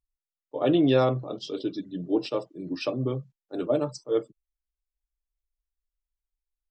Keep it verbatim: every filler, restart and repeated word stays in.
Vor einigen Jahren veranstaltete die Botschaft in Duschanbe eine Weihnachtsfeier für